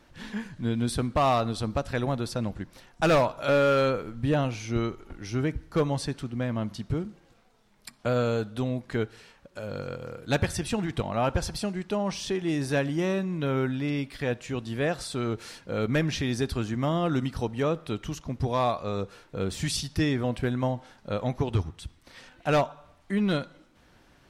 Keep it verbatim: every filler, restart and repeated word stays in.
ne, ne sommes pas, ne sommes pas très loin de ça non plus. Alors, euh, bien, je, je vais commencer tout de même un petit peu. Euh, donc, euh, la perception du temps. Alors, la perception du temps chez les aliens, euh, les créatures diverses, euh, euh, même chez les êtres humains, le microbiote, tout ce qu'on pourra euh, euh, susciter éventuellement euh, en cours de route. Alors, une